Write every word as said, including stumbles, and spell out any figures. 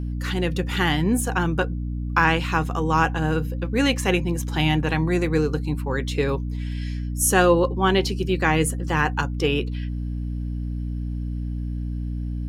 kind of depends. Um, but I have a lot of really exciting things planned that I'm really, really looking forward to. So wanted to give you guys that update.